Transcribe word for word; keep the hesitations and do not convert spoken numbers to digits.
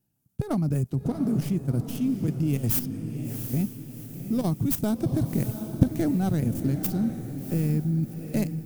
Però mi ha detto, quando è uscita la cinque D S R, l'ho acquistata perché? Perché una reflex eh, è